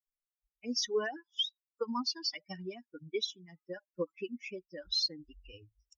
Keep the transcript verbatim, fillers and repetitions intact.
Ellsworth commença sa carrière comme dessinateur pour King Features Syndicate.